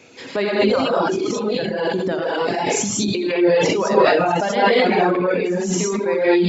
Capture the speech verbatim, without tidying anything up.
But you may not be in the, in the like, city area, still whatever, but then the rural area is still very